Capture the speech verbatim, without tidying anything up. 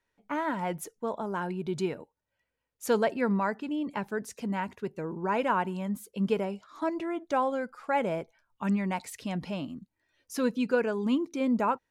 Ads will allow you to do. So let your marketing efforts connect with the right audience and get a one hundred dollars credit on your next campaign. So if you go to linkedin dot